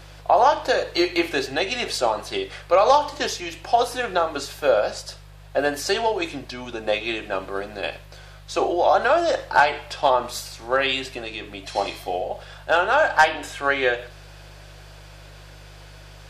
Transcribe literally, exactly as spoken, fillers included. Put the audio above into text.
I like to, if, if there's negative signs here, but I like to just use positive numbers first and then see what we can do with the negative number in there. So well, I know that eight times three is going to give me twenty-four, and I know eight and three are